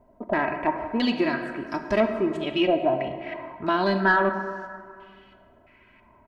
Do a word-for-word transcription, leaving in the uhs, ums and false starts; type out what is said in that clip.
Tak, tak filigransky a precízne vyrezaný. Má len málo